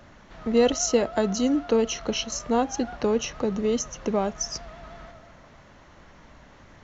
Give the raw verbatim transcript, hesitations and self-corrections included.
версия один точка шестнадцать точка двести двадцать